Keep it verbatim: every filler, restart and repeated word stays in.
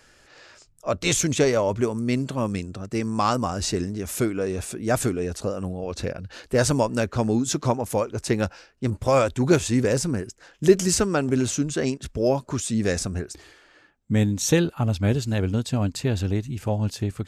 Og det synes jeg, jeg oplever mindre og mindre. Det er meget, meget sjældent, jeg føler, jeg, jeg føler, jeg træder nogle over tæerne. Det er som om, når jeg kommer ud, så kommer folk og tænker, jamen prøv at du kan sige hvad som helst. Lidt ligesom man ville synes, at ens bror kunne sige hvad som helst. Men selv Anders Matthesen er vel nødt til at orientere sig lidt i forhold til for